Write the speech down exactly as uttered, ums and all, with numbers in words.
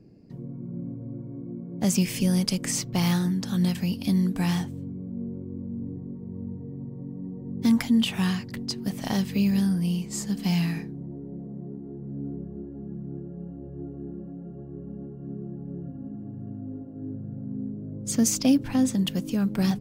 as you feel it expand on every in-breath and contract with every release of air. So stay present with your breath